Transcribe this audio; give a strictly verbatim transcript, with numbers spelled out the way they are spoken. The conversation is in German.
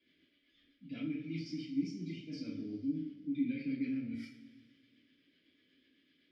Damit ließ sich wesentlich besser bohren und die Löcher gelangen